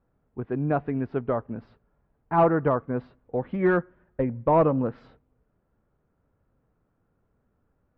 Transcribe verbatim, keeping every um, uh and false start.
with the nothingness of darkness, outer darkness, or here, a bottomless